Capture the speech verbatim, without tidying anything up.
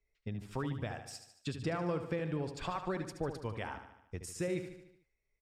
in free bets. Just download FanDuel's top-rated sportsbook app. It's safe,